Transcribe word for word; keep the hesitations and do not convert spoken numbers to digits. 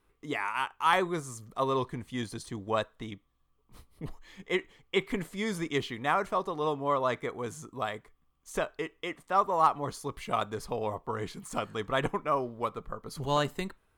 yeah, I, I was a little confused as to what the it it confused the issue. Now it felt a little more like it was like so it, it felt a lot more slipshod, this whole operation, suddenly, but I don't know what the purpose was. Well, I think